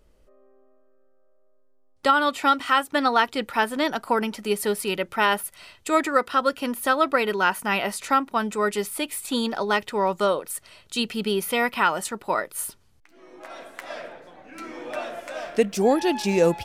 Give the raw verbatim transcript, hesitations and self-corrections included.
Donald Trump has been elected president, according to the Associated Press. Georgia Republicans celebrated last night as Trump won Georgia's sixteen electoral votes. G P B's Sarah Callis reports. The Georgia G O P